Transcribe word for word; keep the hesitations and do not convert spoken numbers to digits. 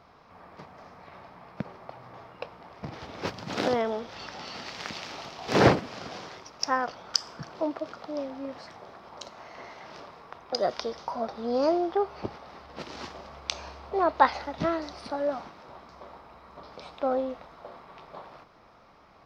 Eh, está un poco nerviosa. Estoy aquí comiendo. No pasa nada, solo estoy